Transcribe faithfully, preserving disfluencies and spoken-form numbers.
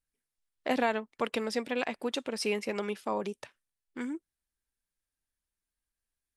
Es raro, porque no siempre las escucho, pero siguen siendo mis favoritas. Ujú.